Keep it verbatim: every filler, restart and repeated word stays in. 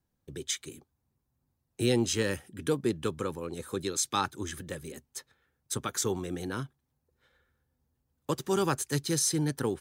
bičky. Jenže kdo by dobrovolně chodil spát už v devět? Co pak jsou mimina? Odporovat tetě si netroufám.